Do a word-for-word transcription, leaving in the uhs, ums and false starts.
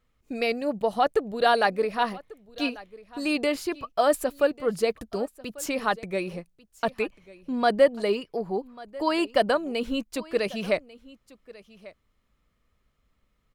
ਮੈਨੂੰ ਬਹੁਤ ਬੁਰਾ ਲੱਗ ਰਿਹਾ ਹੈ ਕੀ ਲੀਡਰਸ਼ਿਪ ਅਸਫ਼ਲ ਪ੍ਰੋਜੈਕਟ ਤੋਂ ਪਿੱਛੇ ਹਟ ਗਈ ਹੈ ਅਤੇ ਮਦਦ ਲਈ ਉਹ ਕੋਈ ਕਦਮ ਨਹੀਂ ਚੁੱਕ ਰਹੀ ਹੈ।